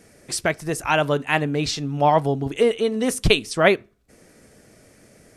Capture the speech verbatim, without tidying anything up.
expected this out of an animation Marvel movie. In, in this case, right?